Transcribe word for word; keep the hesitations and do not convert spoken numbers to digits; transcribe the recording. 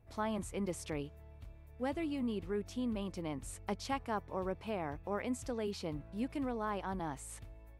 appliance industry. Whether you need routine maintenance, a checkup or repair, or installation, you can rely on us.